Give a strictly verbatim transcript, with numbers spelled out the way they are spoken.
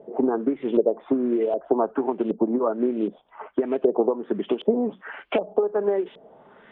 συναντήσεις μεταξύ αξιωματούχων του Υπουργείου Αμήνης για μέτρα οικοδόμησης εμπιστοσύνης, και αυτό ήταν